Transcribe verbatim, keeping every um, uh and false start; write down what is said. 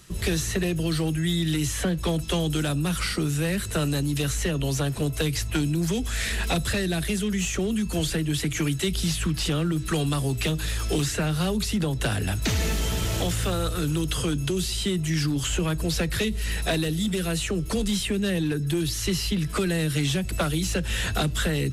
Célèbre aujourd'hui les cinquante ans de la Marche verte, un anniversaire dans un contexte nouveau, après la résolution du Conseil de sécurité qui soutient le plan marocain au Sahara occidental. Enfin, notre dossier du jour sera consacré à la libération conditionnelle de Cécile Collère et Jacques Paris après